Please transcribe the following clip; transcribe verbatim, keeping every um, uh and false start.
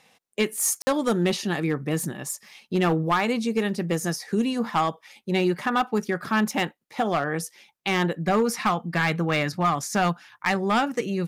it's still the mission of your business. You know, why did you get into business? Who do you help? You know, you come up with your content pillars, and those help guide the way as well. So I love that you've